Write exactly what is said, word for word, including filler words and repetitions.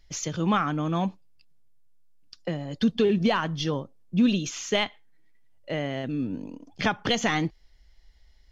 essere umano, no? Eh, tutto il viaggio di Ulisse ehm, rappresenta